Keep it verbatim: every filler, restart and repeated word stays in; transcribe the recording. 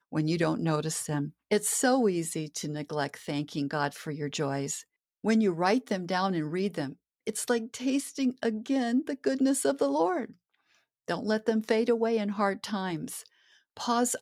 when you don't notice them. It's so easy to neglect thanking God for your joys. When you write them down and read them, it's like tasting again the goodness of the Lord. Don't let them fade away in hard times. Pause